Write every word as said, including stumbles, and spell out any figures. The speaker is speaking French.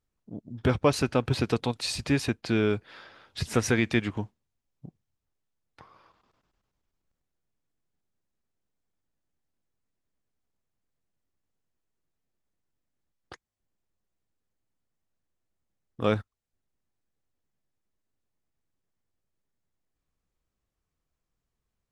On on perd pas cette, un peu cette authenticité, cette, euh, cette sincérité du coup. Ouais.